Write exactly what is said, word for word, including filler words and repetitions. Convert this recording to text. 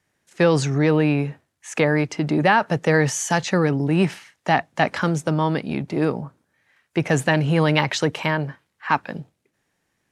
feels really scary to do that, but there is such a relief that, that comes the moment you do, because then healing actually can happen.